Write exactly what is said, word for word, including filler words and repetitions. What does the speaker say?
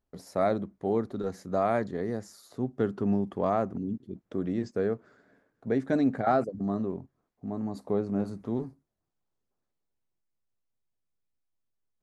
aniversário do porto da cidade, aí é super tumultuado, muito turista. Aí eu acabei ficando em casa, arrumando, arrumando umas coisas mesmo, e tu?